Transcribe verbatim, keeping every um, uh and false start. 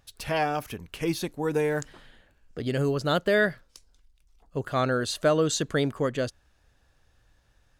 Taft and Kasich were there. But you know who was not there? O'Connor's fellow Supreme Court Justice.